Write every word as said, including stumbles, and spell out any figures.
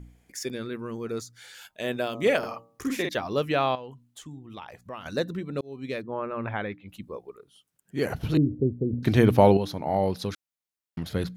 sitting in the living room with us. And um, yeah, appreciate y'all. Love y'all to life. Brian, let the people know what we got going on and how they can keep up with us. Yeah, please, please, please continue to follow us on all social media, Facebook,